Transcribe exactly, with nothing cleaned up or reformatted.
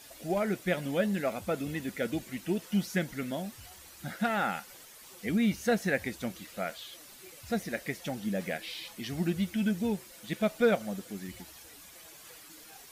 Quoi, le Père Noël ne leur a pas donné de cadeau plus tôt, tout simplement? Ah! Et oui, ça c'est la question qui fâche. Ça c'est la question qui la gâche. Et je vous le dis tout de go, j'ai pas peur moi de poser les questions.